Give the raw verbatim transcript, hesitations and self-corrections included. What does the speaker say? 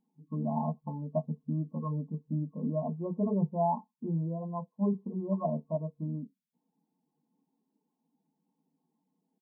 chocoladas, con mi cafecito, con mi tecito. Ya, yo quiero que sea invierno full frío para estar así